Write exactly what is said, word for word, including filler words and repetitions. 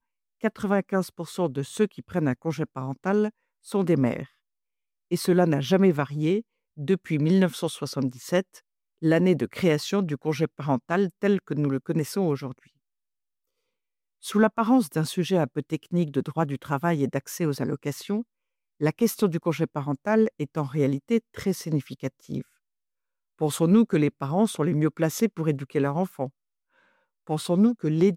quatre-vingt-quinze pour cent de ceux qui prennent un congé parental sont des mères. Et cela n'a jamais varié depuis mille neuf cent soixante-dix-sept, l'année de création du congé parental tel que nous le connaissons aujourd'hui. Sous l'apparence d'un sujet un peu technique de droit du travail et d'accès aux allocations, la question du congé parental est en réalité très significative. Pensons-nous que les parents sont les mieux placés pour éduquer leurs enfants? Pensons-nous que